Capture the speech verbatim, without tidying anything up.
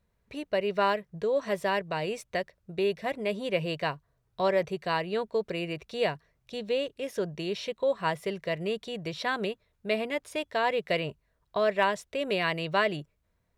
भी परिवार दो हजार बाईस तक बेघर नहीं रहेगा और अधिकारियों को प्रेरित किया कि वे इस उद्देश्य को हासिल करने की दिशा में मेहनत से कार्य करें और रास्ते में आने वाली